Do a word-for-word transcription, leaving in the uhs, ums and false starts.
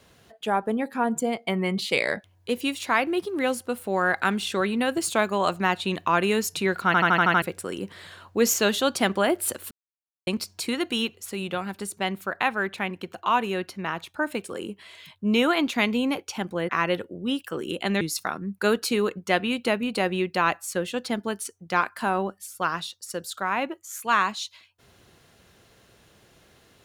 Drop in your content and then share. If you've tried making reels before, I'm sure you know the struggle of matching audios to your content perfectly. With social templates linked to the beat so you don't have to spend forever trying to get the audio to match perfectly. New and trending templates added weekly and they're used from. Go to www.socialtemplates.co slash subscribe slash